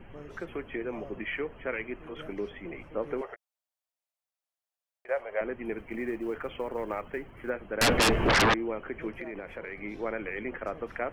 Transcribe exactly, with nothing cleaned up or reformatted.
kasoo jeeda Muqdisho sharciga tooska loo siinay sababtoo ah magaaladii nabadgelyadeedii way ka soo roonaatay sidaas daraadeed waan ka joojinaynaa sharcigii waana la celin karaa dadkaas